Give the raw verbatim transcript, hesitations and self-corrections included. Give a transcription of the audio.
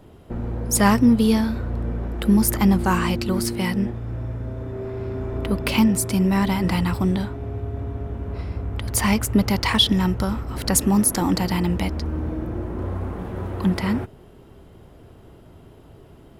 Sagen wir, du musst eine Wahrheit loswerden. Du kennst den Mörder in deiner Runde. Du zeigst mit der Taschenlampe auf das Monster unter deinem Bett. Und dann?